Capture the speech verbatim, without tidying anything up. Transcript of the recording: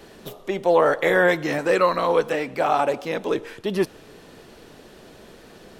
People are arrogant. They don't know what they got. I can't believe. Did you